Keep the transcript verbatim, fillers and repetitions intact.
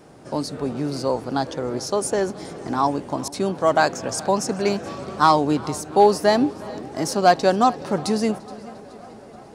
Responsible use of natural resources and how we consume products responsibly, how we dispose them, and so that you're not producing